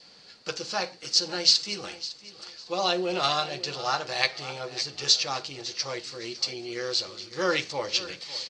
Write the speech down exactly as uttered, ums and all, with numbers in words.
But the fact, it's a nice feeling. Well, I went on, I did a lot of acting. I was a disc jockey in Detroit for eighteen years. I was very fortunate.